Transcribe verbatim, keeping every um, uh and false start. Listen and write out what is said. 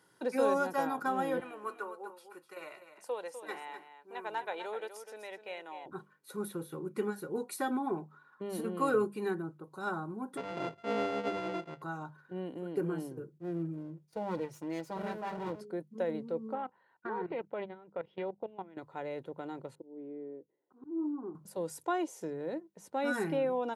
餃子の皮よりももっと大きくて、そうですね。なんかなんかいろいろ包める系の。あ、そうそうそう、売ってます。大きさもすごい大きなのとか、もうちょっととか売ってます。うん。そうですね。そんな感じを作ったりとか、あとやっぱりなんかひよこ豆のカレーとかなんかそういう、うん。そう、スパイススパイス系はい。をな